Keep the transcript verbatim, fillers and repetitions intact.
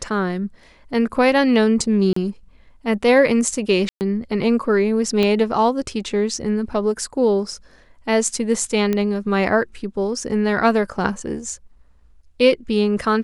time, and quite unknown to me. At their instigation, an inquiry was made of all the teachers in the public schools as to the standing of my art pupils in their other classes. It being confidential,